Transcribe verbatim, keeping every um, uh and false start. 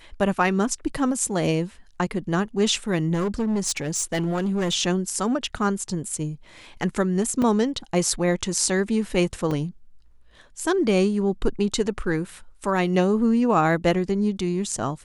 But if I must become a slave, I could not wish for a nobler mistress than one who has shown so much constancy, and from this moment I swear to serve you faithfully. Some day you will put me to the proof, for I know who you are better than you do yourself.